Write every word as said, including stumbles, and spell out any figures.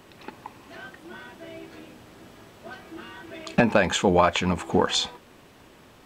And thanks for watching, of course.